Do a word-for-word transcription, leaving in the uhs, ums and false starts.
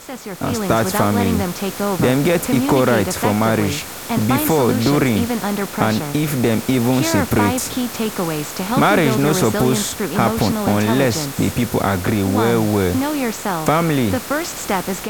and start family. Them get equal rights for marriage before, during, and if them even separate. Marriage no suppose happen unless the people agree well well. Family. The first step is